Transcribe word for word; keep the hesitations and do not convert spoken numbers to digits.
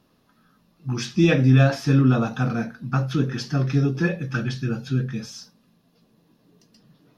Guztiak dira zelula bakarrak, batzuek estalkia dute eta beste batzuek ez.